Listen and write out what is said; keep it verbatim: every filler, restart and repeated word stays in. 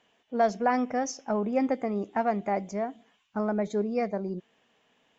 Les blanques haurien de tenir avantatge en la majoria de línies.